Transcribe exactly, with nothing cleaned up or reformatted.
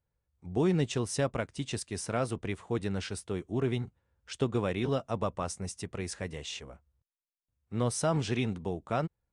Бой начался практически сразу при входе на шестой уровень, что говорило об опасности происходящего. Но сам Жринд Боукан